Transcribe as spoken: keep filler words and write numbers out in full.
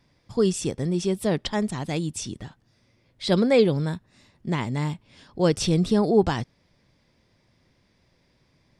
会写的那些字儿掺杂在一起的。什么内容呢？奶奶，我前天误把